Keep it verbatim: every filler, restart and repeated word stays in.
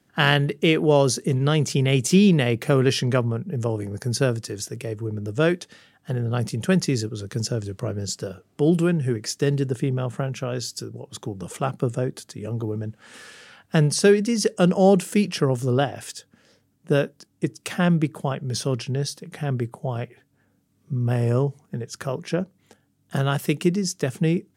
And it was in nineteen eighteen a coalition government involving the Conservatives that gave women the vote. And in the nineteen twenties, it was a Conservative Prime Minister, Baldwin, who extended the female franchise to what was called the flapper vote to younger women. And so it is an odd feature of the left that it can be quite misogynist, it can be quite male in its culture. And I think it is definitely